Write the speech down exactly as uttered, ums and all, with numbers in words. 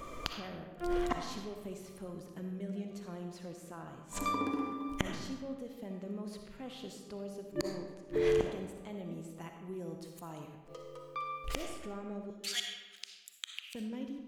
Terror, as she will face foes a million times her size, and she will defend the most precious stores of gold against enemies that wield fire. This drama will play the mighty